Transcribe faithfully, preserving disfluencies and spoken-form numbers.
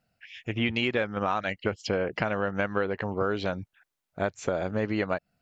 If you need a mnemonic just to kind of remember the conversion, that's uh, maybe you might